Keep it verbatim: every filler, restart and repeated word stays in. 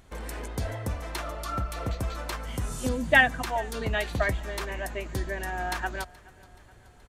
We've got a couple of really nice freshmen that I think are going to have an